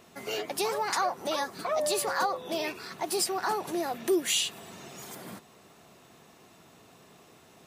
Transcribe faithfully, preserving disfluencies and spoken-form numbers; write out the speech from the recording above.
I just want oatmeal. I just want oatmeal. I just want oatmeal. Boosh.